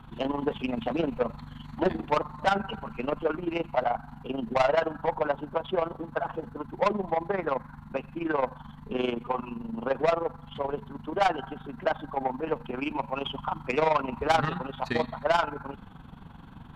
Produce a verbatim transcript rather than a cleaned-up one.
en un desfinanciamiento. Muy importante, porque no te olvides, para encuadrar un poco la situación, un traje estructural, hoy un bombero vestido eh, con resguardos sobreestructurales, que es el clásico bombero que vimos con esos camperones grandes, con esas sí. botas grandes, con